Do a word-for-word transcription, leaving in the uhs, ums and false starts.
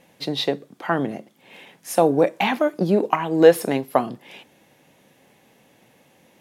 relationship permanent. So wherever you are listening from,